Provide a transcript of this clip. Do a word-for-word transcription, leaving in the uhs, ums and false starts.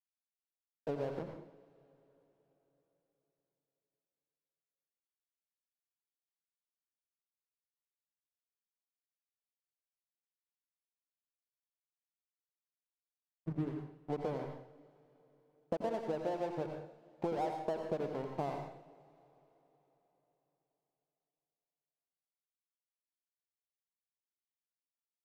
सही बात है। जी वो तो है, पता लग जाता है अगर कोई आस पास करे तो। हाँ